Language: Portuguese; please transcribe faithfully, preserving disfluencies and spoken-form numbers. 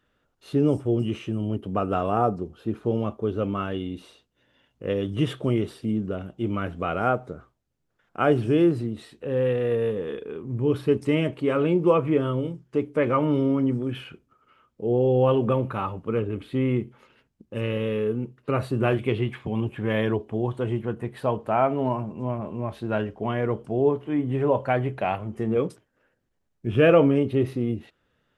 Se não for um destino muito badalado, se for uma coisa mais eh, desconhecida e mais barata, às vezes eh, você tem que, além do avião, ter que pegar um ônibus ou alugar um carro. Por exemplo, se para a cidade que a gente for não tiver aeroporto, a gente vai ter que saltar numa, numa, numa cidade com aeroporto e deslocar de carro, entendeu? Geralmente esses